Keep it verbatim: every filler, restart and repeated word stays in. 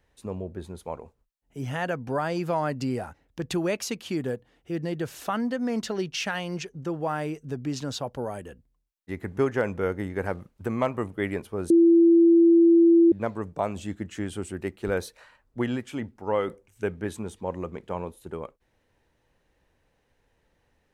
It's no more business model. He had a brave idea, but to execute it, he would need to fundamentally change the way the business operated. You could build your own burger. You could have the number of ingredients was the number of buns you could choose was ridiculous. We literally broke the business model of McDonald's to do it.